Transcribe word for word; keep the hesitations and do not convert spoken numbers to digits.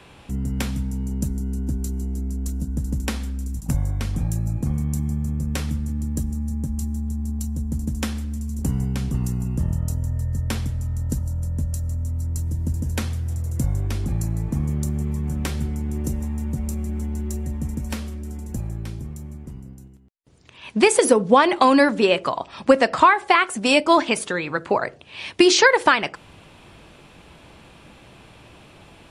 This is a one-owner vehicle with a Carfax Vehicle History Report. Be sure to find a